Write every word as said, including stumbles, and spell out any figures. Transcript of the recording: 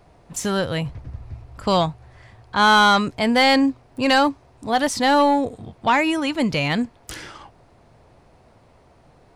Absolutely. Cool. Um, and then, you know, let us know, why are you leaving, Dan?